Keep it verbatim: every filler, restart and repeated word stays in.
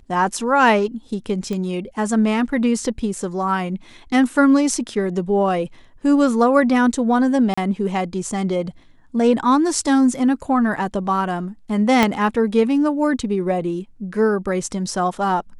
"That's right," he continued, as a man produced a piece of line and firmly secured the boy, who was lowered down to one of the men who had descended, laid on the stones in a corner at the bottom, and then, after giving the word to be ready, Gur braced himself up.